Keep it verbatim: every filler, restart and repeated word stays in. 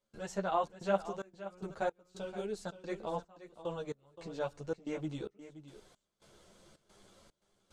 Mesela altıncı haftada tüm kaynaşmaları görürsen direkt altı sonra ikinci haftada diyebiliyor.